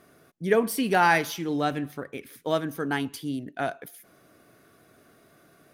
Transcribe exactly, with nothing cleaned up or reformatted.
You don't see guys shoot eleven for eight, eleven for nineteen uh,